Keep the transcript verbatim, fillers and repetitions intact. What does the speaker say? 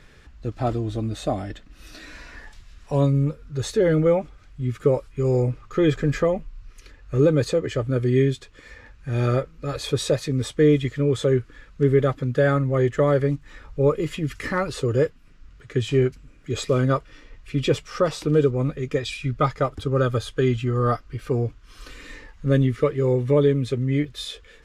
the paddles on the side. On the steering wheel you've got your cruise control, a limiter which I've never used, uh, that's for setting the speed. You can also move it up and down while you're driving, or if you've cancelled it because you're, you're slowing up, if you just press the middle one it gets you back up to whatever speed you were at before. And then you've got your volumes and mutes